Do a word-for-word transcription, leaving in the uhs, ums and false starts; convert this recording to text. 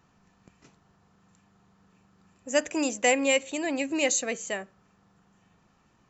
заткнись дай мне афину не вмешивайся